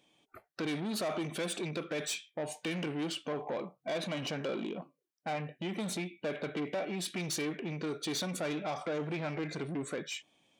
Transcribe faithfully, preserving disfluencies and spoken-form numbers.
The reviews are being fetched in the batch of ten reviews per call, as mentioned earlier. And you can see that the data is being saved in the JSON file after every one hundredth review fetch.